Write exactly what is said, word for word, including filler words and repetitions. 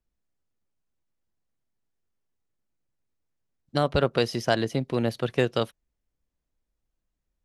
No, pero pues si sales impune es porque de todas